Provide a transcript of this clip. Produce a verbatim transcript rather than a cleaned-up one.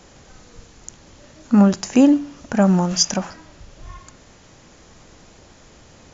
мультфильм про монстров